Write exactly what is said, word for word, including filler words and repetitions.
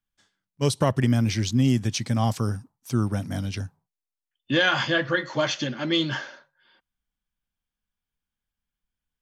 most property managers need that you can offer through a Rent Manager? Yeah, yeah, great question. I mean,